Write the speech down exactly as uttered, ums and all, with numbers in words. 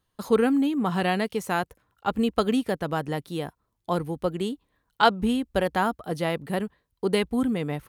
خرم نے مہارانا کے ساتھ اپنی پگڑی کا تبادلہ کیا اور وہ پگڑی اب بھی پرتاپ عجائب گھر ادے پور میں محفوظ